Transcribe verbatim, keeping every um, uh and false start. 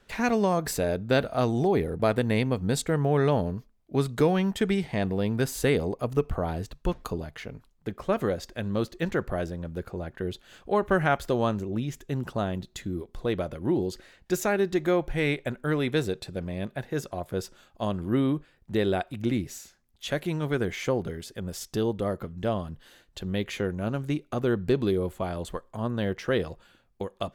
Catalog said that a lawyer by the name of Mister Morlon was going to be handling the sale of the prized book collection. The cleverest and most enterprising of the collectors, or perhaps the ones least inclined to play by the rules, decided to go pay an early visit to the man at his office on Rue de la Église, checking over their shoulders in the still dark of dawn to make sure none of the other bibliophiles were on their trail or up